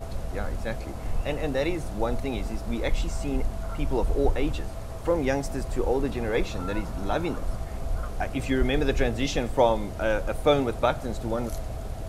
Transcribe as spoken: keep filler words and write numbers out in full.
Yeah, exactly. And and that is one thing is, is we actually seen people of all ages, from youngsters to older generation, that is loving this. Uh, if you remember the transition from a, a phone with buttons to one with